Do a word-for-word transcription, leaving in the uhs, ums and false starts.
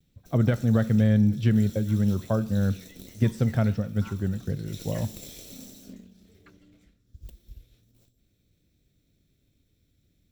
I would definitely recommend, Jimmy, that you and your partner get some kind of joint venture agreement created as well.